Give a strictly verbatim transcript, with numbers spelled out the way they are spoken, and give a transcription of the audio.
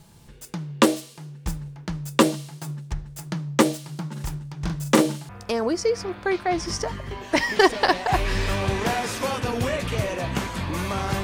And we see some pretty crazy stuff.